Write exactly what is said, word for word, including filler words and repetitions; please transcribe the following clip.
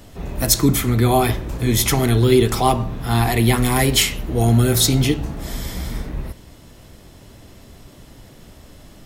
That's good from a guy who's trying to lead a club uh, at a young age while Murph's injured.